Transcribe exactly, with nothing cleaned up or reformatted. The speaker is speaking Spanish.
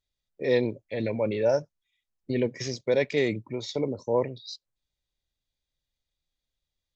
en, en la humanidad y lo que se espera que incluso a lo mejor